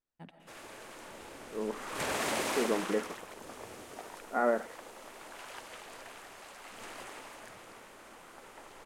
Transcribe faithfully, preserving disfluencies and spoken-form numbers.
Uf, qué complejo. A ver.